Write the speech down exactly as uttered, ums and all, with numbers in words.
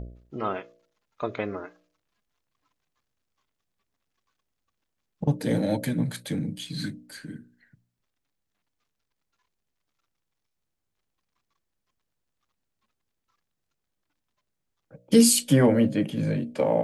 ない。関係ない。カーテンを開けなくても気づく。景色を見て気づいた。